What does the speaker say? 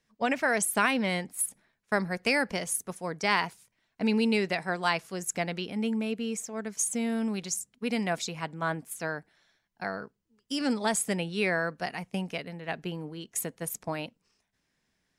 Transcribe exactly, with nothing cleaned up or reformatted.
One of her assignments from her therapist before death, I mean, we knew that her life was going to be ending maybe sort of soon. We just, we didn't know if she had months or, or even less than a year, but I think it ended up being weeks at this point.